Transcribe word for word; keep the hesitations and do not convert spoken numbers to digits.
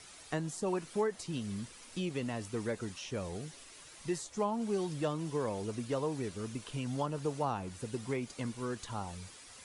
And so at fourteen, even as the records show, this strong-willed young girl of the Yellow River became one of the wives of the great Emperor Tai,